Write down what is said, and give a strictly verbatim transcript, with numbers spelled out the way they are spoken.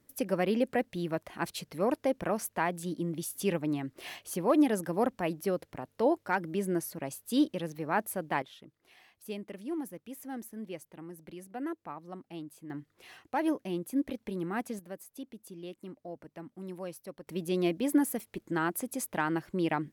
говорили про пивот, а в четвертой про стадии инвестирования. Сегодня разговор пойдет про то, как бизнесу расти и развиваться дальше. Все интервью мы записываем с инвестором из Брисбена Павлом Энтином. Павел Энтин – предприниматель с двадцатипятилетним опытом. У него есть опыт ведения бизнеса в пятнадцати странах мира.